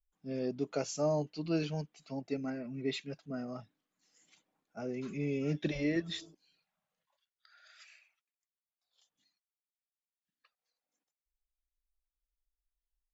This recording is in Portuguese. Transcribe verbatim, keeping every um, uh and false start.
é, educação, tudo eles vão, vão ter mai- um investimento maior. Aí, e entre eles,